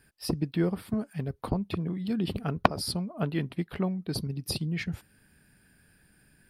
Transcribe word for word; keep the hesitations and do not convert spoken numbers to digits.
Sie bedürfen einer kontinuierlichen Anpassung an die Entwicklung des medizinischen